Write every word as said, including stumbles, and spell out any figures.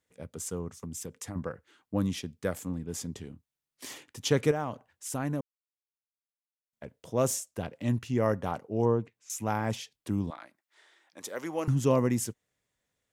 episode from September, one you should definitely listen to. To check it out, sign up at plus.npr.org slash throughline. And to everyone who's already supported